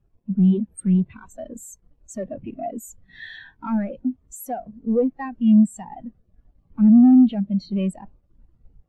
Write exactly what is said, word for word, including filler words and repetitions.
three free passes. So dope, you guys. All right. So with that being said, I'm going to jump into today's episode.